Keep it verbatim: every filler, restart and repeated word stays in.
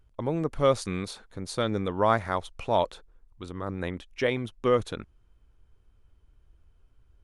Among the persons concerned in the Rye House plot was a man named James Burton.